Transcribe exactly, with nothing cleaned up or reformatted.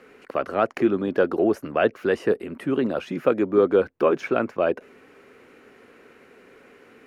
Quadratkilometer großen Waldfläche im Thüringer Schiefergebirge deutschlandweit